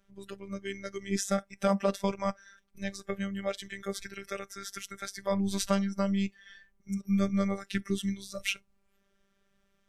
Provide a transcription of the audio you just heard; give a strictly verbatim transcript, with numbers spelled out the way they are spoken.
z dowolnego innego miejsca i ta platforma, jak zapewniał mnie Marcin Pienkowski, dyrektor artystyczny festiwalu, zostanie z nami na, na, na takie plus minus zawsze.